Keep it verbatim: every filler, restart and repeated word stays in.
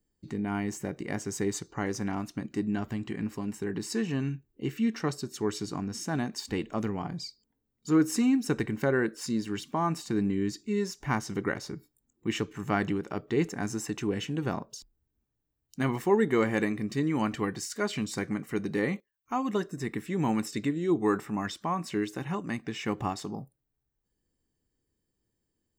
denies that the S S A surprise announcement did nothing to influence their decision, a few trusted sources on the Senate state otherwise. So it seems that the Confederacy's response to the news is passive-aggressive. We shall provide you with updates as the situation develops. Now, before we go ahead and continue on to our discussion segment for the day, I would like to take a few moments to give you a word from our sponsors that help make this show possible.